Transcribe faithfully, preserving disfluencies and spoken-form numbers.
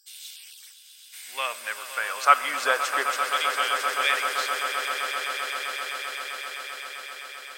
Love never fails. I've used that scripture.